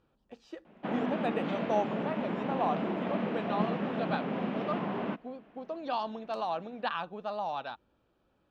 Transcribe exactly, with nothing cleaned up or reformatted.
ไอ้เชี่ยคือตั้งแต่เด็กจนโตมึงแม่งอย่างนี้ตลอดมึงคิดว่ากูเป็นน้องแล้วกูจะแบบกูต้องกูกูต้องยอมมึงตลอดมึงด่ากูตลอดอ่ะ